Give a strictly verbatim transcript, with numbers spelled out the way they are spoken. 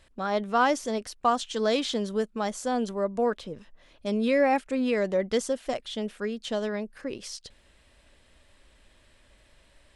My advice and expostulations with my sons were abortive, and year after year their disaffection for each other increased.